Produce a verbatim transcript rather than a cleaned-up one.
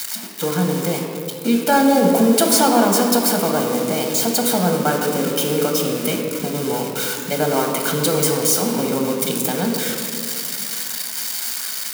또 하는데, 일단은 공적 사과랑 사적 사과가 있는데, 사적 사과는 말 그대로 긴 거 긴데, 혹은 뭐 내가 너한테 감정이 상했어 뭐 이런 것들이 있다면